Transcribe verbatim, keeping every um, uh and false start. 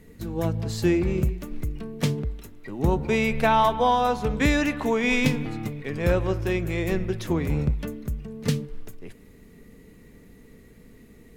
What to see? There will be cowboys and beauty queens and everything in between.